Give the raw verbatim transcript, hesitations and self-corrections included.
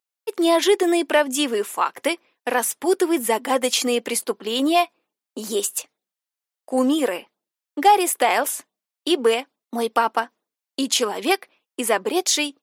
неожиданные правдивые факты, распутывать загадочные преступления есть. Кумиры. Гарри Стайлс и Б, мой папа, и человек, изобретший